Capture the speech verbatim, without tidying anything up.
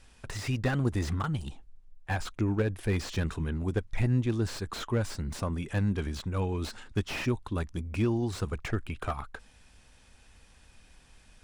"What has he done with his money?" asked a red-faced gentleman with a pendulous excrescence on the end of his nose that shook like the gills of a turkey-cock.